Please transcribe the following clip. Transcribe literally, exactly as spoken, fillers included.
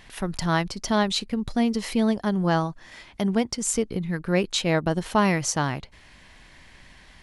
From time to time she complained of feeling unwell, and went to sit in her great chair by the fireside.